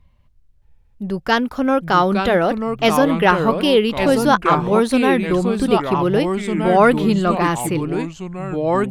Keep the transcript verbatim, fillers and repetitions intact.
দোকানখনৰ কাউণ্টাৰত এজন গ্ৰাহকে এৰি থৈ যোৱা আৱৰ্জনাৰ দ'মটো দেখিবলৈ বৰ ঘিণ লগা আছিল।